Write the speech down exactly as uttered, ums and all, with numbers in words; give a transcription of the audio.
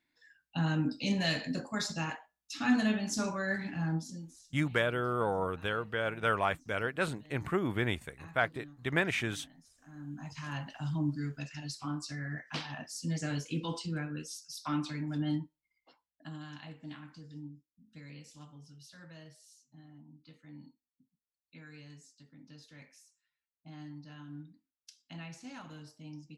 Um, in the, the course of that time that I've been sober, um, since you better or their better, their life better, it doesn't improve anything. In fact, it diminishes. Um, I've had a home group. I've had a sponsor. Uh, as soon as I was able to, I was sponsoring women. Uh, I've been active in various levels of service and different areas, different districts. And, um, and I say all those things